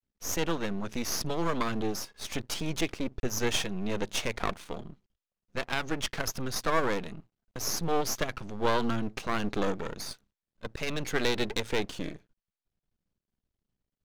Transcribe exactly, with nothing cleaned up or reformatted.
Settle them with these small reminders strategically positioned near the checkout form. The average customer star rating, a small stack of well-known client logos, a payment-related F A Q,